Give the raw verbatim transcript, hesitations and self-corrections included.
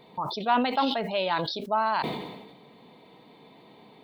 หมอคิดว่าไม่ต้องไปพยายามคิดว่า